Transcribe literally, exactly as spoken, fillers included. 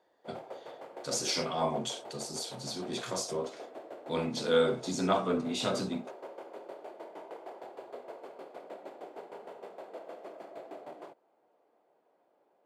Ja. Das ist schon Armut. Das ist, das ist wirklich krass dort. Und äh, diese Nachbarn, die ich hatte, die